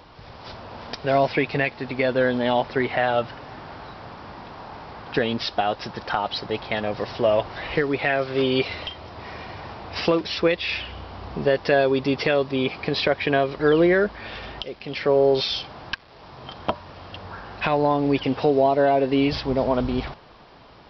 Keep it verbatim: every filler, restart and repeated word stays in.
They're all three connected together, and they all three have drain spouts at the top so they can't overflow. Here we have the float switch that uh, we detailed the construction of earlier. It controls how long we can pull water out of these. We don't want to be